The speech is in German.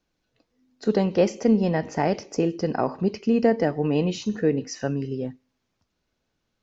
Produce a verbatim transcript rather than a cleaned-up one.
Zu den Gästen jener Zeit zählten auch Mitglieder der rumänischen Königsfamilie.